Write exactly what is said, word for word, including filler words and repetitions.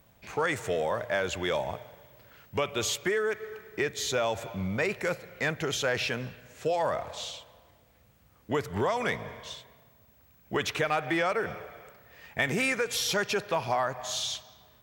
pray for as we ought, but the Spirit itself maketh intercession for us with groanings which cannot be uttered. And he that searcheth the hearts